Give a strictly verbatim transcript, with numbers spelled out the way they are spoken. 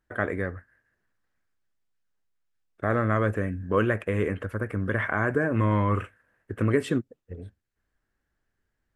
على الإجابة. تعالى نلعبها تاني. بقول لك ايه، انت فاتك امبارح قعدة نار. انت ما جيتش امبارح ليه؟